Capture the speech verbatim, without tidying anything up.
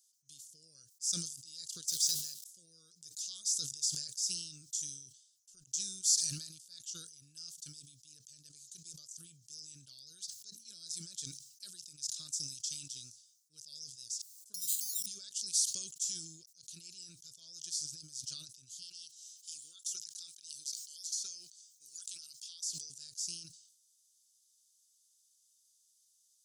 before. Some of the experts have said that for the cost of this vaccine to produce and manufacture enough to maybe beat a pandemic, it could be about three billion dollars. But, you know, as you mentioned, everything is constantly changing with all of this. For this story, you actually spoke to a Canadian pathologist. His name is Jonathan Heaney. He works with a company who's also working on a possible vaccine.